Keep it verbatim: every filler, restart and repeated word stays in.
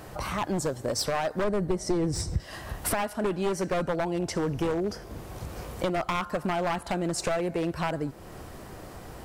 patterns of this, right? Whether this is five hundred years ago belonging to a guild, in the arc of my lifetime in Australia being part of the